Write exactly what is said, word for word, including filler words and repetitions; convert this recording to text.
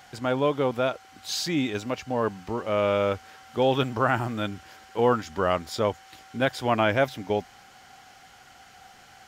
Is my logo, that C is much more br uh, golden brown than orange brown. So next one, I have some gold.